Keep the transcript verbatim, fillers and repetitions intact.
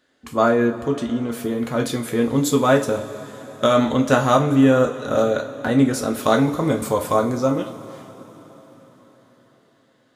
weil Proteine fehlen, Kalzium fehlen und so weiter. Ähm, und da haben wir äh, einiges an Fragen bekommen, wir haben Vorfragen gesammelt.